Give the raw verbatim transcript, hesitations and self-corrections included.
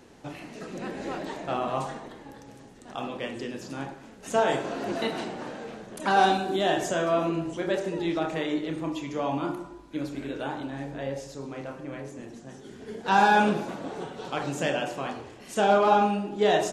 uh, I'm not getting dinner tonight. So, um, yeah, so um, we're basically going to do like a impromptu drama. You must be good at that, you know. A S is all made up anyway, isn't it? So, um, I can say that, it's fine. So, um, yes.